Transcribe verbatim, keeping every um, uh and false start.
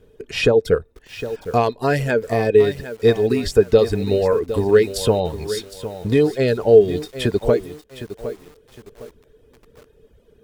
Shelter. Shelter. Um, I have added um, I have at added least a dozen more dozen great, more songs, great songs, new and old, new to, and the quite, old to the quite. To the quite